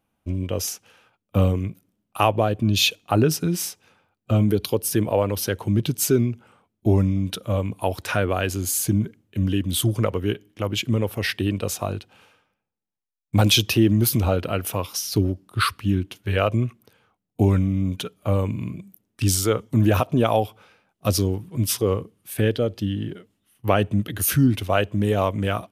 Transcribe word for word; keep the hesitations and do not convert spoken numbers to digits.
dass ähm, Arbeit nicht alles ist, ähm, wir trotzdem aber noch sehr committed sind und ähm, auch teilweise Sinn im Leben suchen, aber wir, glaube ich, immer noch verstehen, dass halt manche Themen müssen halt einfach so gespielt werden. Und ähm, diese, und wir hatten ja auch, also unsere Väter, die weit gefühlt weit mehr, mehr